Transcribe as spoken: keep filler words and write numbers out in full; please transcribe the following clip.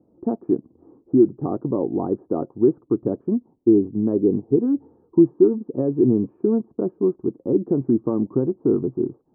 protection. Here to talk about livestock risk protection is Megan Hitter, who serves as an insurance specialist with AgCountry Farm Credit Services.